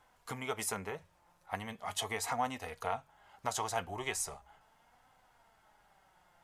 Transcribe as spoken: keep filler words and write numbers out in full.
금리가 비싼데? 아니면 아, 저게 상환이 될까? 나 저거 잘 모르겠어.